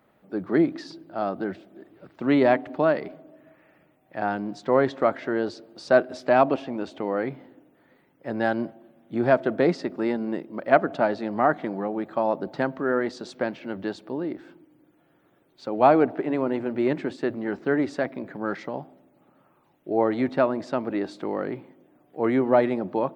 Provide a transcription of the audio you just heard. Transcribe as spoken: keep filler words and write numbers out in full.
the Greeks. Uh, there's a three-act play. And story structure is set, establishing the story, and then you have to basically, in the advertising and marketing world, we call it the temporary suspension of disbelief. So why would anyone even be interested in your thirty-second commercial, or you telling somebody a story, or you writing a book,